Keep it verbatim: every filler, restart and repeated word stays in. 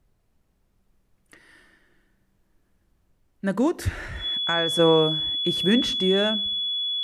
Na gut, also ich wünsche dir